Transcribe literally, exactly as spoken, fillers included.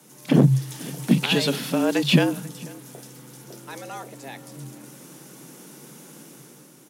Pictures of furniture. I'm an architect.